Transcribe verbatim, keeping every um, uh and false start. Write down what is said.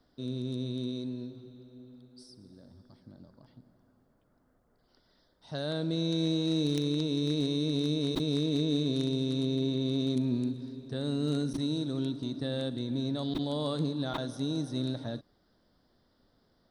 بسم الله الرحمن الرحيم حميم تنزيل الكتاب من الله العزيز الحكيم